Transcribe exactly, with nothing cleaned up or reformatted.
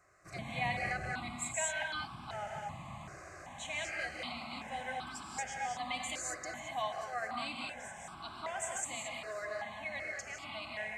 And yet, Scott uh, championed voter suppression that makes it more difficult for our neighbors across the state of Florida and here in the Tampa Bay area